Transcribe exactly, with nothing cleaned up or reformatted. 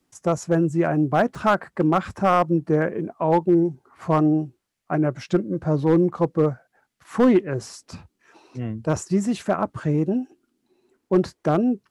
dass wenn Sie einen Beitrag gemacht haben, der in Augen von einer bestimmten Personengruppe pfui ist, mhm. dass die sich verabreden und dann